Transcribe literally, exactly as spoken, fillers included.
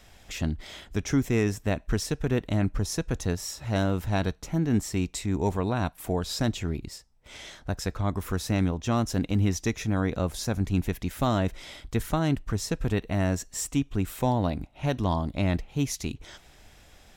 The truth is that precipitate and precipitous have had a tendency to overlap for centuries. Lexicographer Samuel Johnson, in his dictionary of seventeen fifty-five, defined precipitate as steeply falling, headlong, and hasty,